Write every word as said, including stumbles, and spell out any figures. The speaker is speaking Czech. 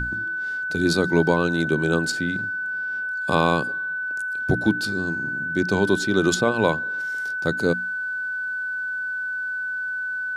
tedy za globální dominancí. A pokud by tohoto cíle dosáhla, tak